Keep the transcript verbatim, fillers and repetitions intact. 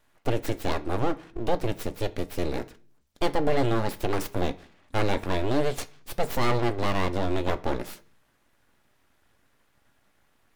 тридцати одного до тридцати пяти лет. Это были новости Москвы. Олег Войнович, специально для радио «Мегаполис».